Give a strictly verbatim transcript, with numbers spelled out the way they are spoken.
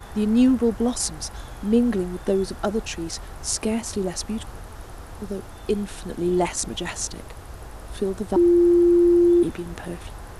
the innumerable blossoms mingling with those of other trees scarcely less beautiful, although infinitely less majestic, filled the valley Arabian perfume.